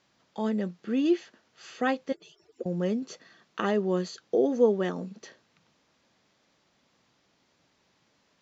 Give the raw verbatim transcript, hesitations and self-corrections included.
On a brief frightening moment I was overwhelmed